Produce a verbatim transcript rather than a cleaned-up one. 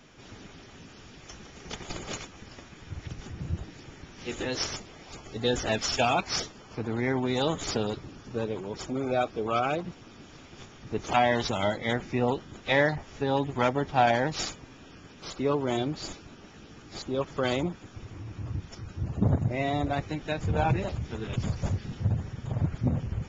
It does, it does have shocks for the rear wheel so that it will smooth out the ride. The tires are air-filled, air-filled rubber tires, steel rims, steel frame, and I think that's about it for this.